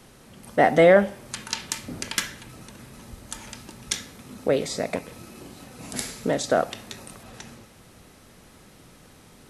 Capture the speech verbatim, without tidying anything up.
That there. Wait a second. Messed up.